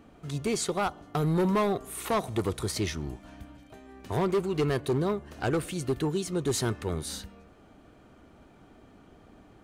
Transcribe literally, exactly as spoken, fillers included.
guidé sera un moment fort de votre séjour. Rendez-vous dès maintenant à l'Office de tourisme de Saint-Pons.